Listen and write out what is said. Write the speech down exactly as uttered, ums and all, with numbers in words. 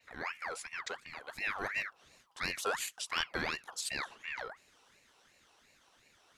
Jesus, stand by and see.